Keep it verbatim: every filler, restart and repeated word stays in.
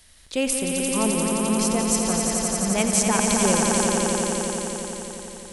Jason onward a few steps further, and then stopped again.